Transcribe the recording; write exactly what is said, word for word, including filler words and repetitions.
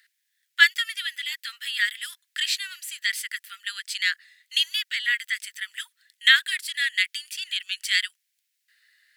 పంతొమ్మిది వందల తొంభై ఆరులో కృష్ణవంశీ దర్శకత్వంలో వచ్చిన నిన్నే పెళ్లాడతా చిత్రంలో నాగార్జున నటించి నిర్మించారు.